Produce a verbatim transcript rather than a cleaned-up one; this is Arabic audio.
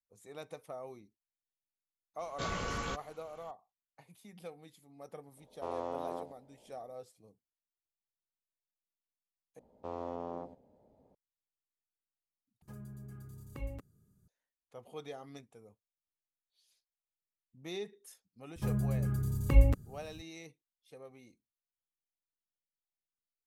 اسئله تافهه قوي. اقرع يا اسطى، واحد اقرع اكيد لو مشي في المطره مفيش شعر هيتبلع عشان ما عندوش شعر اصلا. طب خد يا عم انت ده. بيت ملوش ابواب ولا ليه شبابيك.